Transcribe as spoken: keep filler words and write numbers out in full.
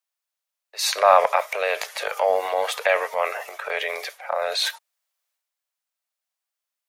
Islam appealed to almost everyone, including the palace